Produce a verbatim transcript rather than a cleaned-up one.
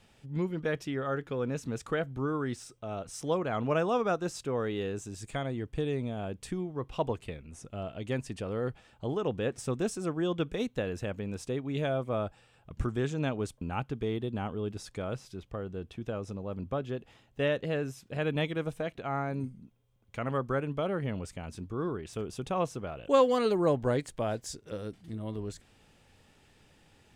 Moving back to your article in Isthmus, craft breweries uh, slowdown. What I love about this story is, is kind of you're pitting uh, two Republicans uh, against each other a little bit. So this is a real debate that is happening in the state. We have uh, a provision that was not debated, not really discussed as part of the two thousand eleven budget that has had a negative effect on kind of our bread and butter here in Wisconsin, breweries. So, so tell us about it. Well, one of the real bright spots, uh, you know, there was